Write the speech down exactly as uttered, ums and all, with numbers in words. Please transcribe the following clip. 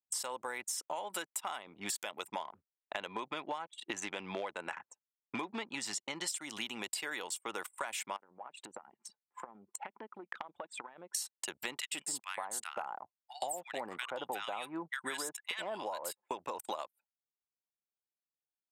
celebrates all the time you spent with mom. And a Movement watch is even more than that. Movement uses industry-leading materials for their fresh, modern watch designs. From technically complex ceramics to vintage-inspired style. style. All for an incredible value, your wrist and wallet will both love.